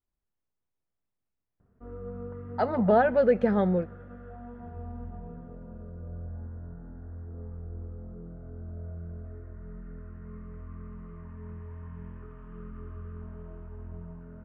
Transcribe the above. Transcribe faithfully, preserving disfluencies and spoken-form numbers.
Ama Barba'daki hamburger.